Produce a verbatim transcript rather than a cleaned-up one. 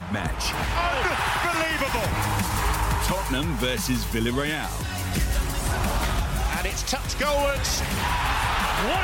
Match. Unbelievable! Tottenham versus Villarreal. And it's touch goalwards. What